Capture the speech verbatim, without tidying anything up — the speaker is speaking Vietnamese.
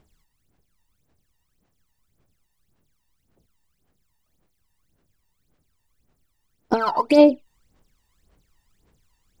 Ờ, ok.